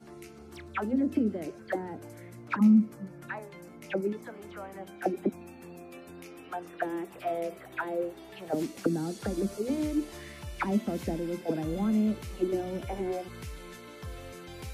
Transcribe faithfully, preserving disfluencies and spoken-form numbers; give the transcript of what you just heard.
I'm going to say this, that um, I, I recently joined a, a months back, and I, you know, I'm outside looking in. I felt that it was what I wanted, you know, and